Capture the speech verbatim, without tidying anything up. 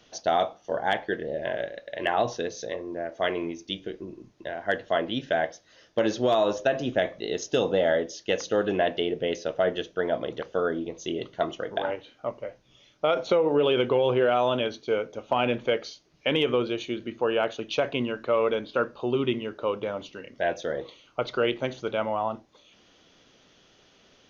desktop for accurate uh, analysis and uh, finding these defect, uh, hard to find defects, but as well as that defect is still there. It gets stored in that database, so if I just bring up my defer, you can see it comes right back. Right, okay. Uh, so really the goal here, Alan, is to, to find and fix any of those issues before you actually check in your code and start polluting your code downstream. That's right. That's great. Thanks for the demo, Alan.